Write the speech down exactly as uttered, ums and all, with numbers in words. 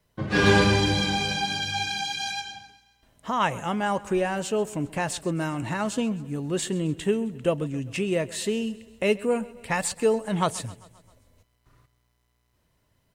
Hi, I'm Al Criazzo from Catskill Mountain Housing. You're listening to W G X C, Acre, Catskill, and Hudson.